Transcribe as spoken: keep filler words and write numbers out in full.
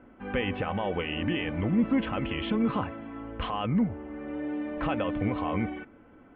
被假冒伪劣农资产品伤害，他怒，看到同行